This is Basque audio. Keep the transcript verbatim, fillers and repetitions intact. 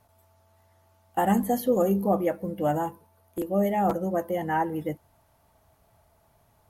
Arantzazu ohiko abiapuntua da, igoera ordu batean ahalbidetzeko.